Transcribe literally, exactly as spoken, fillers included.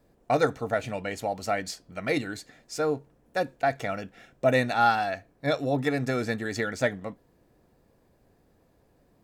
other professional baseball besides the majors. So that, that counted. But in, uh, we'll get into his injuries here in a second. But